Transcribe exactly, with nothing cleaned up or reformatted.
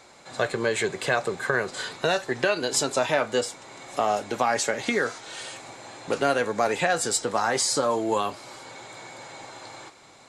So I can measure the cathode currents. Now that's redundant since I have this uh, device right here, but not everybody has this device, so uh,